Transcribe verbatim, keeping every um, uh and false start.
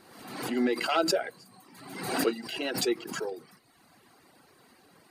You can make contact, but you can't take control.